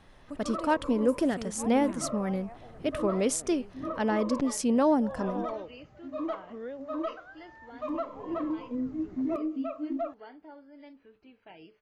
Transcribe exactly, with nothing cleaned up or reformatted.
But he caught me looking at a snare this morning. It were misty, and I didn't see no one coming.